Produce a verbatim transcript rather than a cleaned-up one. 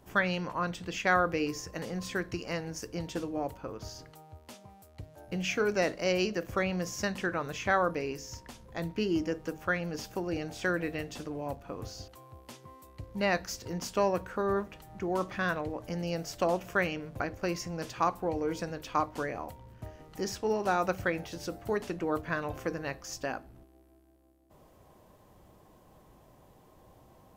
frame onto the shower base and insert the ends into the wall posts. Ensure that A, the frame is centered on the shower base, and B, that the frame is fully inserted into the wall posts. Next, install a curved door panel in the installed frame by placing the top rollers in the top rail. This will allow the frame to support the door panel for the next step.